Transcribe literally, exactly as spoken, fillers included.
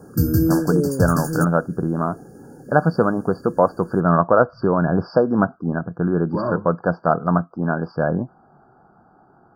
diciamo quelli che si erano prenotati prima, e la facevano in questo posto, offrivano la colazione alle sei di mattina, perché lui registra wow. il podcast alla mattina alle sei,